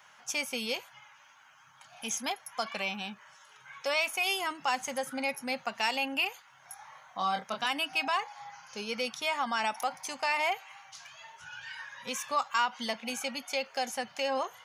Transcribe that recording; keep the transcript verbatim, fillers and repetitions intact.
अच्छे से ये इसमें पक रहे हैं। तो ऐसे ही हम पाँच से दस मिनट में पका लेंगे। और पकाने के बाद तो ये देखिए हमारा पक चुका है। इसको आप लकड़ी से भी चेक कर सकते हो।